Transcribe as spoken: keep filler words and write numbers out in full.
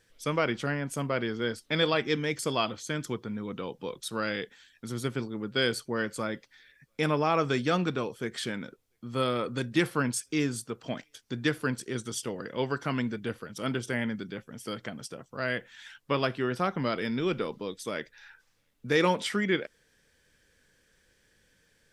somebody trans, somebody is this. And it like it makes a lot of sense with the new adult books, right? And specifically with this, where it's like in a lot of the young adult fiction, the the difference is the point. The difference is the story, overcoming the difference, understanding the difference, that kind of stuff, right? But like you were talking about in new adult books, like they don't treat it